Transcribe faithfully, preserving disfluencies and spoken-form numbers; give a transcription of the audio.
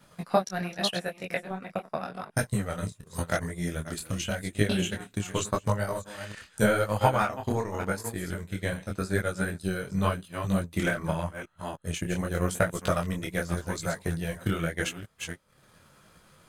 meg hatvan éves vezetékek vannak a falban. Hát nyilván ez akár még életbiztonsági kérdéseket is hozhat magával. Ha már a korról beszélünk, igen, tehát azért ez egy nagy, nagy dilemma, és ugye Magyarországot talán mindig ezért hozzák egy ilyen különleges